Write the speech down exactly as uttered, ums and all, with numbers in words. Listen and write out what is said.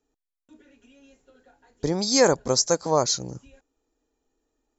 премьера простоквашино